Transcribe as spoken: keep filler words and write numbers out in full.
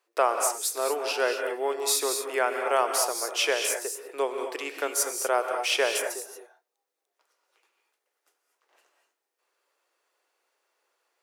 Танцем снаружи от него несет пьяным рамсом отчасти, но внутри концентратом счастья.